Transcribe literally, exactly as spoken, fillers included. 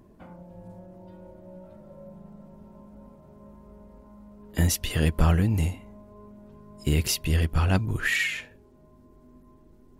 Inspirez par le nez et expirez par la bouche.